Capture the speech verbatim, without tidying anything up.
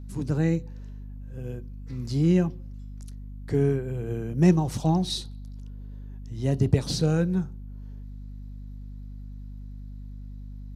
voudrais euh, dire que euh, même en France, il y a des personnes